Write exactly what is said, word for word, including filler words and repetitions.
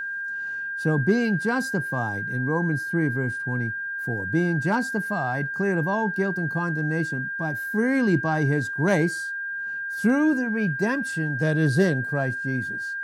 So being justified in Romans three, verse twenty-four, being justified, cleared of all guilt and condemnation, by freely by his grace, through the redemption that is in Christ Jesus.